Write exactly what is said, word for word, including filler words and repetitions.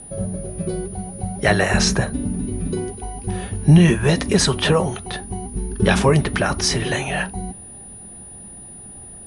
Jag läste. Nuet är så trångt. Jag får inte plats i det längre.